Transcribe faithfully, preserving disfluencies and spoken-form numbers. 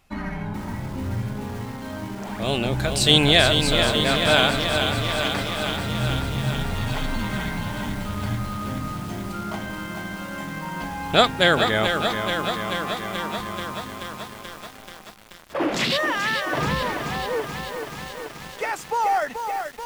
Well, no cutscene yet, so yeah, got that. Nope, there we go. There we go. There we go. Guest board!